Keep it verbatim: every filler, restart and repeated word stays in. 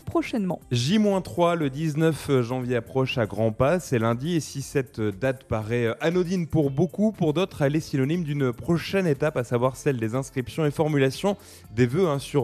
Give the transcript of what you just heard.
prochainement. J trois, le dix-neuf janvier approche à grands pas, c'est lundi, et si cette date paraît anodine pour beaucoup, pour d'autres, elle est synonyme d'une prochaine étape, à savoir celle des inscriptions et formulations des vœux hein, sur